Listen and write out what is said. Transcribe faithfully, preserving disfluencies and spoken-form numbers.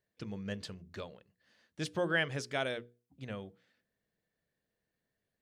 the momentum going. This program has got to, you know,